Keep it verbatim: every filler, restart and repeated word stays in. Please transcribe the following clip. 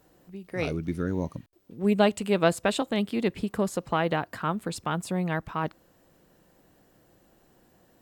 It'd be great. I would be very welcome. We'd like to give a special thank you to Pico Supply dot com for sponsoring our podcast.